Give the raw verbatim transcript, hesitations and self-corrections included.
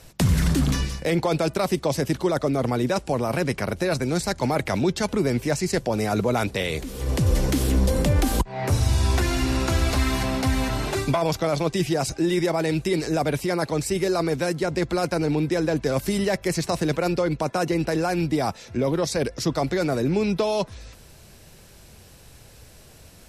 En cuanto al tráfico, se circula con normalidad por la red de carreteras de nuestra comarca. Mucha prudencia si se pone al volante. Vamos con las noticias. Lidia Valentín, la berciana, consigue la medalla de plata en el Mundial de Halterofilia que se está celebrando en Pattaya, en Tailandia. Logró ser subcampeona del mundo